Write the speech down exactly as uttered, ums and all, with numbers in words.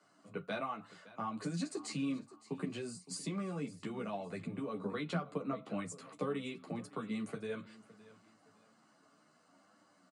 to bet on, um, because it's just a team who can just seemingly do it all. They can do a great job putting up points, thirty-eight points per game for them.